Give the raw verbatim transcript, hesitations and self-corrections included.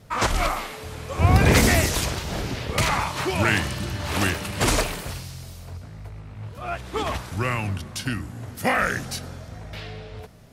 Rain win. Round two. Fight!